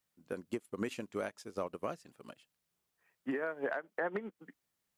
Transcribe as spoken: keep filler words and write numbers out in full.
then give permission to access our device information. Yeah, I, I mean,